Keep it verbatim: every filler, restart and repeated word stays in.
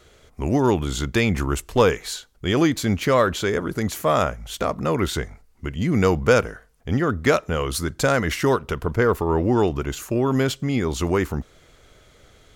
The world is a dangerous place. The elites in charge say everything's fine, stop noticing. But you know better. And your gut knows that time is short to prepare for a world that is four missed meals away from